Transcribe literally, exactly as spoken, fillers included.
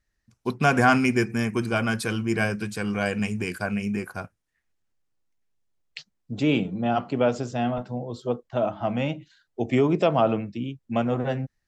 उतना ध्यान नहीं देते हैं, कुछ गाना चल भी रहा है तो चल रहा है, नहीं देखा नहीं देखा। जी, मैं आपकी बात से सहमत हूँ। उस वक्त हमें उपयोगिता मालूम थी, मनोरंजन